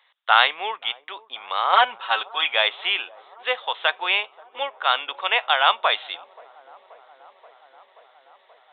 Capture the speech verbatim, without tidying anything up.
তাই মোৰ গীতটো ইমান ভালকৈ গাইছিল যে সঁচাকৈয়ে মোৰ কাণ দুখনে আৰাম পাইছিল।